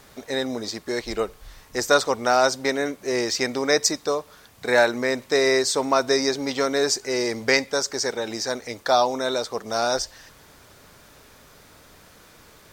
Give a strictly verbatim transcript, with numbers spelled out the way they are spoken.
en el municipio de Girón. Estas jornadas vienen eh, siendo un éxito, realmente son más de diez millones eh, en ventas que se realizan en cada una de las jornadas.